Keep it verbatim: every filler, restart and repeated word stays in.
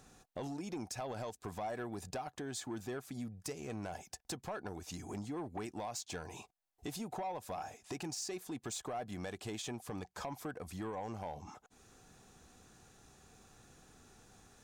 A leading telehealth provider with doctors who are there for you day and night to partner with you in your weight loss journey. If you qualify, they can safely prescribe you medication from the comfort of your own home.